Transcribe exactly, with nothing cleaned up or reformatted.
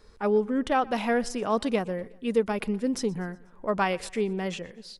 I will root out the heresy altogether, either by convincing her or by extreme measures.